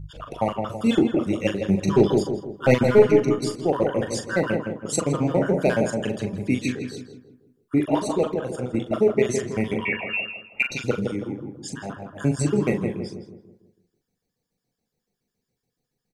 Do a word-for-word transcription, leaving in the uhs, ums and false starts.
are a few of the editing tools. I encourage you to explore and expand some of the more advanced editing features. We also looked at some of the other basic menus, such as the view, snap, and zoom menus.